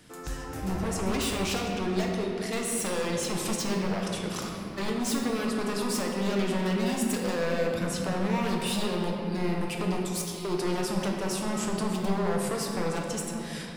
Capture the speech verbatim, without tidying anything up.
Donc moi, c'est moi, je suis en charge de l'accueil presse euh, ici au Festival de l'Ouverture. La mission que dans l'exploitation, c'est accueillir les journalistes euh, principalement et puis euh, m'occuper dans tout ce qui est autorisation de captation, photo, vidéo, fausse pour les artistes.